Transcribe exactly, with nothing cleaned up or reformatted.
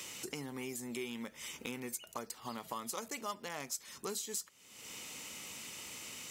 an amazing game, and it's a ton of fun. So I think up next, let's just